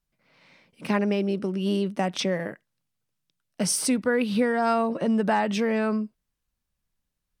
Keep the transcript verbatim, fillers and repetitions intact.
It kind of made me believe that you're a superhero in the bedroom.